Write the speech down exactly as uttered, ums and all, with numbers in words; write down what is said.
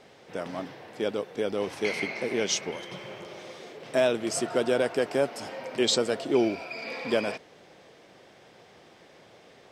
van, például, például férfi élsport. Elviszik a gyerekeket, és ezek jó genetikák.